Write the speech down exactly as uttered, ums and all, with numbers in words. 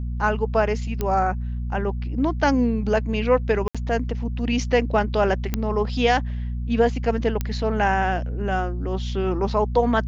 algo parecido a, a lo que, no tan Black Mirror, pero bastante futurista en cuanto a la tecnología y básicamente lo que son la, la, los, uh, los autómatas